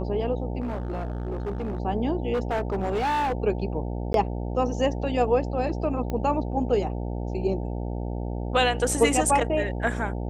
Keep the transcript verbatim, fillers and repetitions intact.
O sea, ya los últimos, la, los últimos años, yo ya estaba como de, ah, otro equipo. Ya, tú haces esto, yo hago esto, esto, nos juntamos, punto, ya. Siguiente. Bueno, entonces Porque dices aparte, que te... Ajá.